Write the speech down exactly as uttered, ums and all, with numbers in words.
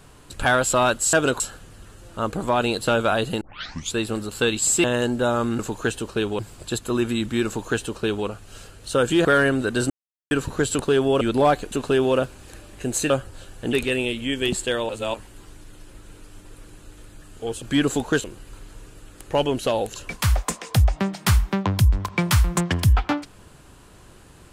Parasites, seven um, providing it's over eighteen. These ones are thirty-six, and um, beautiful crystal clear water. Just deliver you beautiful crystal clear water. So if you have an aquarium that does not have beautiful crystal clear water, you would like crystal clear water, consider and you're getting a U V sterilizer. Also, beautiful crystal. Problem solved.